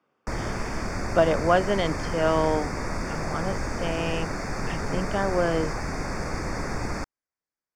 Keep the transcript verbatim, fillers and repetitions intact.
But it wasn't until, I want to say, I think I was